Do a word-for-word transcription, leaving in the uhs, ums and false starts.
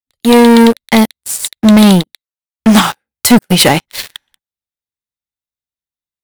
You, it's me. No, too cliche.